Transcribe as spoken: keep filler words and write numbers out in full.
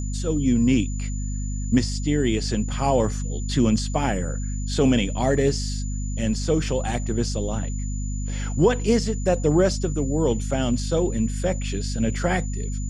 so unique, mysterious, and powerful to inspire so many artists and social activists alike? What is it that the rest of the world found so infectious and attractive